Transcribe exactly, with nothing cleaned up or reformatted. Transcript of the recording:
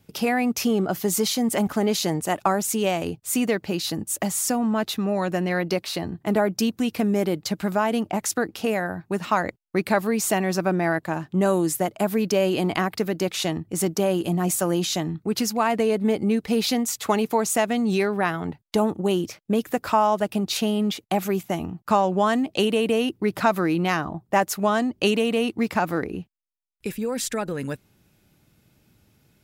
caring team of physicians and clinicians at R C A see their patients as so much more than their addiction and are deeply committed to providing expert care with heart. Recovery Centers of America knows that every day in active addiction is a day in isolation, which is why they admit new patients twenty-four seven year-round. Don't wait. Make the call that can change everything. Call one eight eight eight recovery now. That's one eight eight eight recovery. If you're struggling with